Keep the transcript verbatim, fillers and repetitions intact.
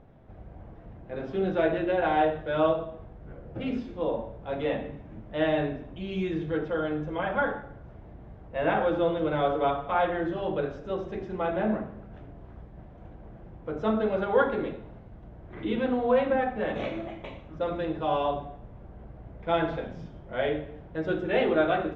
And as soon as I did that, I felt peaceful again, and ease returned to my heart. And that was only when I was about five years old, but it still sticks in my memory. But something was at work in me, even way back then, something called conscience, right? And so today what I'd like to